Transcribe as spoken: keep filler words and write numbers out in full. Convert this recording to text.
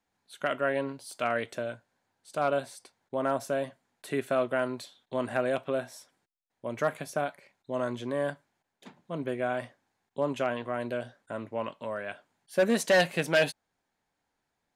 Scrap Dragon, Star Eater, Stardust, one Alcé, two Felgrand, one Heliopolis, one Dracostack, one Engineer, one Big Eye, one Giant Grinder, and one Aurea. So this deck is most